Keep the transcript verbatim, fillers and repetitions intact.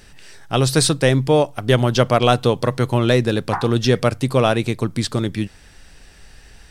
Allo stesso tempo abbiamo già parlato proprio con lei delle patologie particolari che colpiscono i più